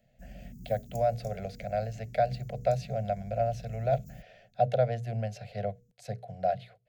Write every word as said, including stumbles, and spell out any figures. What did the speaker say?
que actúan sobre los canales de calcio y potasio en la membrana celular a través de un mensajero secundario.